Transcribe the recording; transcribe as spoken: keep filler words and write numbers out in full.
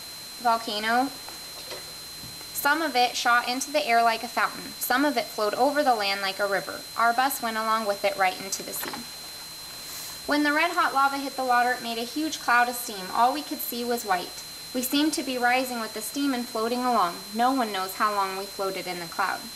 volcano. Some of it shot into the air like a fountain. Some of it flowed over the land like a river. Our bus went along with it right into the sea. When the red-hot lava hit the water, it made a huge cloud of steam. All we could see was white. We seemed to be rising with the steam and floating along. No one knows how long we floated in the cloud.